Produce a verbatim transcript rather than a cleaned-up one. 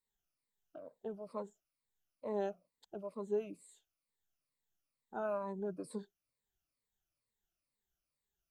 Eu vou fazer. É, eu vou fazer isso. Ai, meu Deus.